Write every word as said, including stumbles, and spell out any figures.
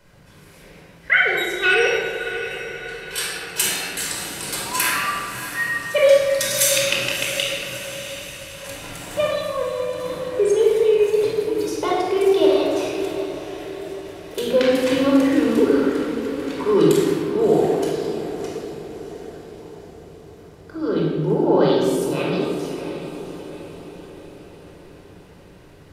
Good boy, Sammy.